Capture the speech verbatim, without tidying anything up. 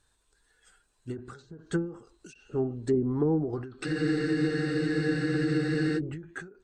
Les préstateurs sont des membres du Club éduc